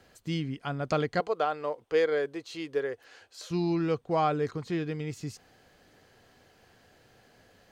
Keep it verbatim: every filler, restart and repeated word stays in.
estivi a Natale e Capodanno per decidere sul quale il Consiglio dei Ministri